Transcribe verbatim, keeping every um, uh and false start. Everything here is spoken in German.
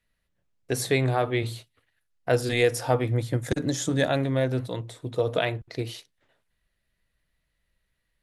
Deswegen habe ich, also jetzt habe ich mich im Fitnessstudio angemeldet und tu dort eigentlich